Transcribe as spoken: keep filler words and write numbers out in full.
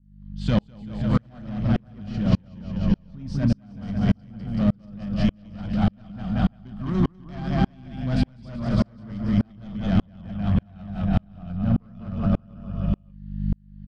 So, please send it my way. Now, the group at West Sunrise number of